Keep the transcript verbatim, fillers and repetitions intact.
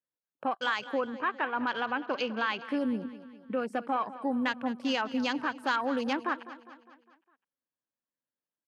เพราะหลายคนพากันระมัดระวังตัวเองหลายขึ้นโดยเฉพาะกลุ่มนักท่องเที่ยวที่ยังพักเสาหรือยังพัก